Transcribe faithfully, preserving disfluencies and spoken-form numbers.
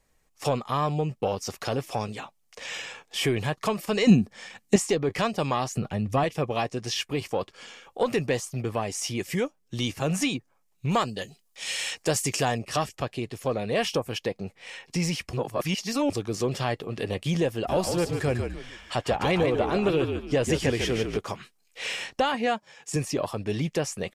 von Almond Boards of California. Schönheit kommt von innen, ist ja bekanntermaßen ein weit verbreitetes Sprichwort. Und den besten Beweis hierfür liefern Sie: Mandeln. Dass die kleinen Kraftpakete voller Nährstoffe stecken, die sich auf unsere Gesundheit und Energielevel auswirken können, hat der eine oder andere ja sicherlich schon mitbekommen. Daher sind sie auch ein beliebter Snack